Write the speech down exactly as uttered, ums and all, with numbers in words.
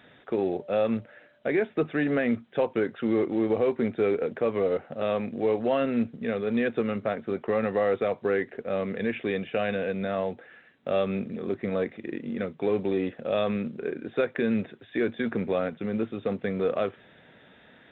Cool. Um, I guess the three main topics we were, we were hoping to cover um, were one, you know, the near-term impacts of the coronavirus outbreak, um, initially in China and now um, looking like, you know, globally. Um, second, C O two compliance. I mean, this is something that I've